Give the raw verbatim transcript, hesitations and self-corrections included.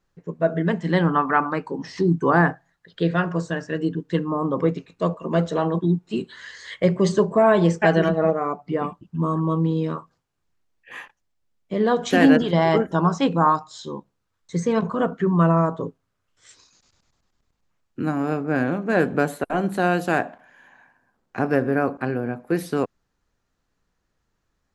probabilmente lei non avrà mai conosciuto, eh, perché i fan possono essere di tutto il mondo, poi TikTok ormai ce l'hanno tutti, e questo qua gli è scatenata la rabbia, mamma mia. E la uccidi in Cioè, diretta, ma sei pazzo? Cioè sei ancora più malato. no, vabbè, vabbè, abbastanza, cioè, vabbè, però, allora, questo